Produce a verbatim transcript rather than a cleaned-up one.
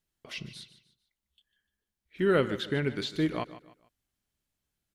options. Here I've expanded the state options